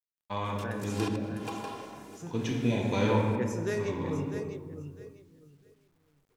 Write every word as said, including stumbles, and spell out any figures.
아, 네, 연세, 건축공학과요. 예, 선생님, 어, 선생님, 선생님.